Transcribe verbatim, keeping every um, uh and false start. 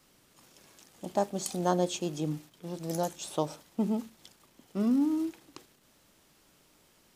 Вот так мы с ним на ночь едим. Уже двенадцать часов.